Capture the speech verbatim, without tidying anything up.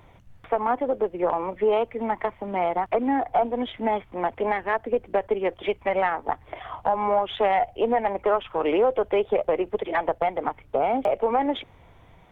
Στα μάτια των παιδιών μου διέκρινα κάθε μέρα ένα έντονο συναίσθημα, την αγάπη για την πατρίδα τους, για την Ελλάδα. Όμως ε, είναι ένα μικρό σχολείο, τότε είχε περίπου τριάντα πέντε μαθητές, επομένως